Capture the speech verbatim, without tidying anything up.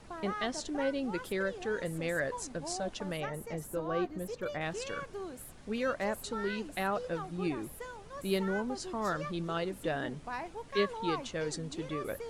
In estimating the character and merits of such a man as the late Mister Astor, we are apt to leave out of view the enormous harm he might have done if he had chosen to do it.